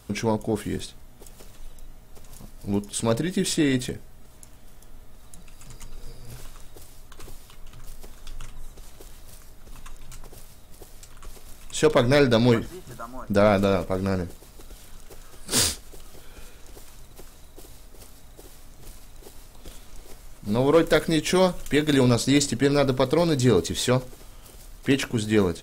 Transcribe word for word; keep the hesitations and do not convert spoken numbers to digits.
У чуваков есть. Вот смотрите все эти. Все, погнали домой. домой. Да, да, погнали. Ну, вроде так ничего. Пегали у нас есть. Теперь надо патроны делать, и все. Печку сделать.